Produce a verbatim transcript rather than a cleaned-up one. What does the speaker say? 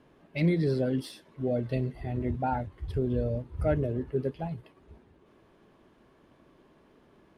Any results were then handed back through the kernel to the client.